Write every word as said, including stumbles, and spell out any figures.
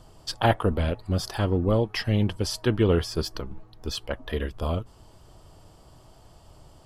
This acrobat must have a well-trained vestibular system, the spectator thought.